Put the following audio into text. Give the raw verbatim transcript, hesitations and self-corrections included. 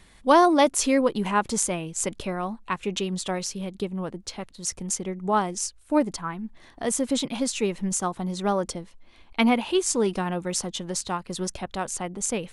"Well, let's hear what you have to say," said Carol, after James Darcy had given what the detectives considered was, for the time, a sufficient history of himself and his relative, and had hastily gone over such of the stock as was kept outside the safe.